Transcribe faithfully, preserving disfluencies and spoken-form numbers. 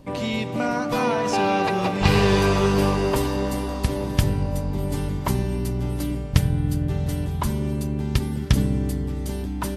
Keep my eyes off of